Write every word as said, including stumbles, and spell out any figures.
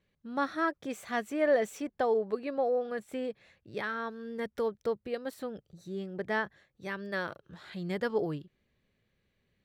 ꯃꯍꯥꯛꯀꯤ ꯁꯥꯖꯦꯜ ꯑꯁꯤ ꯇꯧꯕꯒꯤ ꯃꯑꯣꯡ ꯑꯁꯤ ꯌꯥꯝꯅ ꯇꯣꯞ ꯇꯣꯞꯄꯤ ꯑꯃꯁꯨꯡ ꯌꯦꯡꯕꯗ ꯌꯥꯝꯅ ꯍꯩꯅꯗꯕ ꯑꯣꯏ ꯫